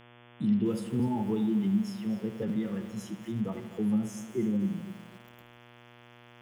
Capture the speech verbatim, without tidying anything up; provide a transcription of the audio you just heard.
Il doit souvent envoyer des missions rétablir la discipline dans les provinces éloignées.